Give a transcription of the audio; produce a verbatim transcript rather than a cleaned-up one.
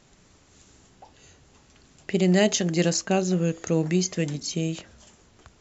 передача где рассказывают про убийство детей